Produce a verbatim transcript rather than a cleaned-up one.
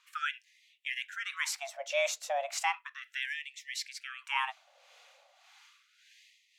fine, you know, their credit risk is reduced to an extent, but their, their earnings risk is going down.